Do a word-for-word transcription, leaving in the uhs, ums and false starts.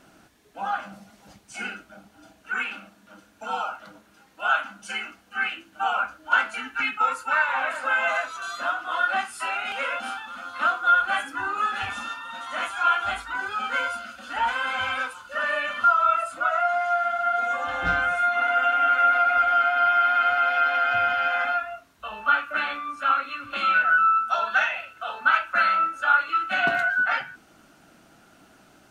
One, two, three, four. One, two, three, four. One, two, three, four, square, square. Come on, let's say it. Come on, let's move it. Let's run, let's groove it. Let's play four square. Oh, my friends, are you here? Olé! Oh, my friends, are you there?